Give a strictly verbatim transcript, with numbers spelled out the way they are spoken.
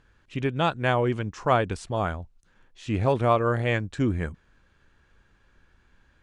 She did not now even try to smile. She held out her hand to him.